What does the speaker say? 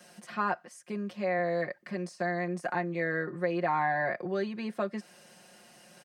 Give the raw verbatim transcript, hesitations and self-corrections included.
top skincare concerns on your radar, will you be focused